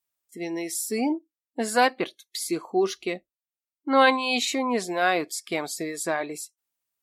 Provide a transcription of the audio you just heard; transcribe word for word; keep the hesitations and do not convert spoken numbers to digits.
Собственный сын заперт в психушке, но они еще не знают, с кем связались.